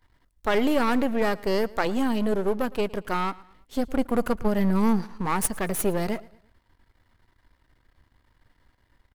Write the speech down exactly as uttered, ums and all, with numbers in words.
பள்ளி ஆண்டு விழாக்கு பையன் ஐநூறு ரூபாய் கேட்டிருக்கான். எப்படி கொடுக்க போறேனோ, மாச கடைசி வேற.